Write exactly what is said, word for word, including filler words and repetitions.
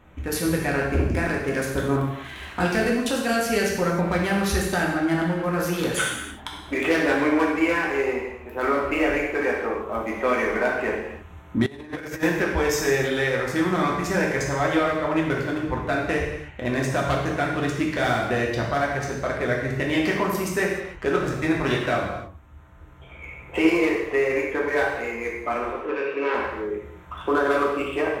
de carreteras, perdón. Alcalde, muchas gracias por acompañarnos esta mañana. Muy buenos días. Griselda, muy buen día. Eh, te saludo a ti, a Víctor y a tu auditorio. Gracias. Bien, presidente, pues eh, le recibo una noticia de que se va a llevar a cabo una inversión importante en esta parte tan turística de Chapala, que es el Parque de la Cristianía. ¿En qué consiste? ¿Qué es lo que se tiene proyectado? Sí, este, Víctor, mira, eh, para nosotros es una, eh, una gran noticia.